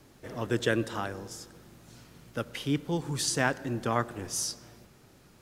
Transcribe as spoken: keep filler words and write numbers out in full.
of the Gentiles, the people who sat in darkness